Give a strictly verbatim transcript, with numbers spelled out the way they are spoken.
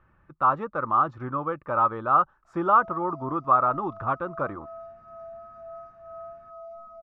તાજેતરમાં જ renovate કરાવેલા Silat road ગુરુદ્વારાનું ઉદ્ઘાટન કર્યું.